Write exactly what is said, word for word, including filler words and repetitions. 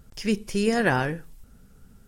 kvitterar